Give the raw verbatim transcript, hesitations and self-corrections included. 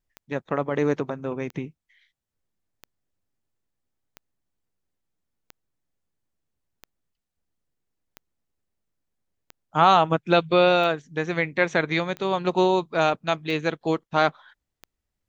जब थोड़ा बड़े हुए तो बंद हो गई थी। हाँ मतलब अ, जैसे विंटर सर्दियों में तो हम लोग को अ, अपना ब्लेजर कोट था।